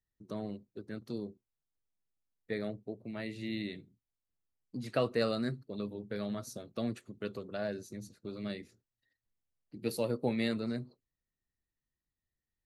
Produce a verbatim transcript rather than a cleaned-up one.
Então, eu tento pegar um pouco mais de, de cautela, né? Quando eu vou pegar uma ação. Então, tipo, Petrobras, assim, essas coisas mais que o pessoal recomenda, né?